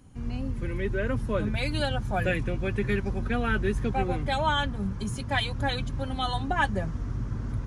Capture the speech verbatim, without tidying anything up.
meio. Foi no meio do aerofólio? No meio do aerofólio. Tá, então pode ter caído pra qualquer lado, esse que é o pra problema. Pra qualquer lado. E se caiu, caiu tipo numa lombada.